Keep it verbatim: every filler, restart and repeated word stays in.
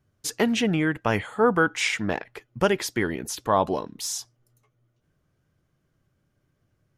was engineered by Herbert Schmeck, but experienced problems.